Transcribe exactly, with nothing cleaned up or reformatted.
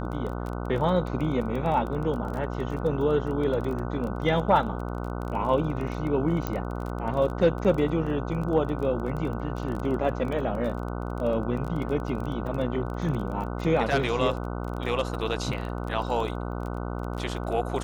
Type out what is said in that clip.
地，北方的土地也没办法耕种嘛，它其实更多的是为了就是这种边患嘛，然后一直是一个威胁，然后特特别就是经过这个文景之治，就是他前面两任，呃文帝和景帝他们就治理嘛，休养生息，他留了留了很多的钱，然后就是国库